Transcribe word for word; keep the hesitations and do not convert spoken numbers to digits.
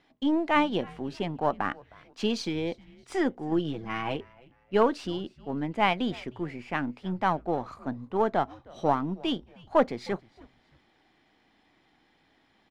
应该也浮现过吧。其实自古以来，尤其我们在历史故事上听到过很多的皇帝或者是